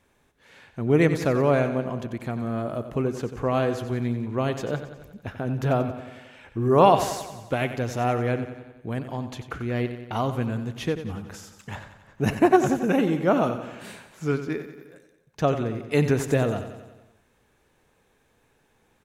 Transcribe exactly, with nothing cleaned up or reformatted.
And William Saroyan went on to become a, a Pulitzer Prize-winning writer, and um, Ross Bagdasarian went on to create Alvin and the Chipmunks. So there you go. So, totally interstellar.